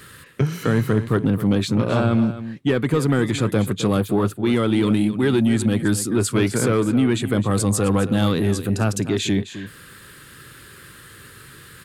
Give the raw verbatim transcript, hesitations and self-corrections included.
Very, very pertinent information. Um, yeah, because America shut down for July fourth, we are the only, we're the newsmakers this week. So the new issue of Empire is on sale right now. It is a fantastic issue.